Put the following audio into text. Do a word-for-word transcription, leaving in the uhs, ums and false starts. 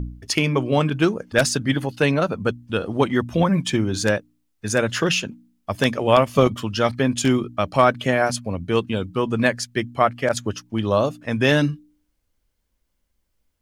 a team of one to do it. That's the beautiful thing of it. But the, what you're pointing to is that is that attrition. I think a lot of folks will jump into a podcast, want to build, you know, build the next big podcast, which we love. And then